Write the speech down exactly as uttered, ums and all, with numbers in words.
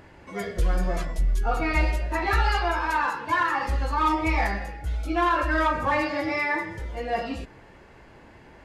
with the run rope. Okay? Have y'all ever, uh, guys with the long hair, you know how the girls braid their hair and the, you